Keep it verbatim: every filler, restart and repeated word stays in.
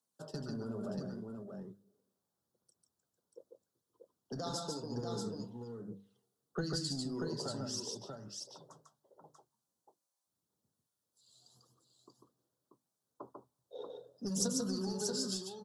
him and went away. And went away. The gospel of the gospel of the Lord. Praise to you, praise to you, O Christ. In some of the old